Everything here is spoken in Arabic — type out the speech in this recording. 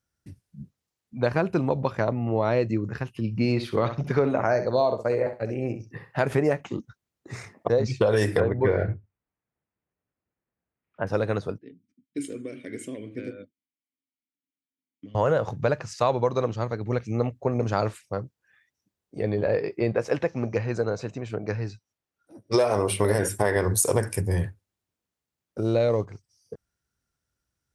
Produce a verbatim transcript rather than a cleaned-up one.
دخلت المطبخ يا عم وعادي، ودخلت الجيش وعملت كل حاجه، بعرف اي يعني ايه، عارف يعني ايه اكل. مش ماشي. عليك يا طيب بص، بك. هسألك انا سؤال تاني. اسأل بقى حاجة صعبة كده. ما هو انا خد بالك الصعب برضه انا مش عارف اجيبه لك، لان انا ممكن أكون أنا مش عارف، فاهم؟ يعني لا- انت اسئلتك متجهزه، انا اسئلتي مش متجهزه. لا انا مش مجهز حاجة، انا بسألك كده يعني. لا يا راجل.